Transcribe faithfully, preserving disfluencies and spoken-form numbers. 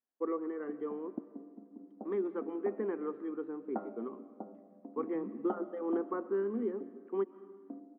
por lo general yo me gusta como que tener los libros en físico, ¿no? Porque durante una parte de mi vida, como